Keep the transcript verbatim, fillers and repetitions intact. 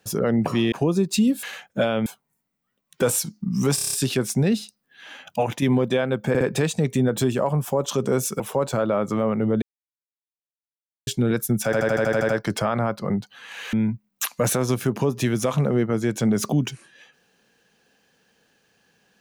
ist irgendwie positiv. Ähm, das wüsste ich jetzt nicht. Auch die moderne Pe- Technik, die natürlich auch ein Fortschritt ist, Vorteile. Also wenn man überlegt, was in der letzten Zeit, Zeit, Zeit getan hat und ähm, was da so für positive Sachen irgendwie passiert sind, ist gut.